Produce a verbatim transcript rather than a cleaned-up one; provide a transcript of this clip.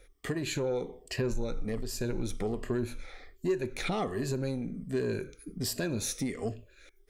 Pretty sure Tesla never said it was bulletproof. Yeah, the car is. I mean, the the stainless steel,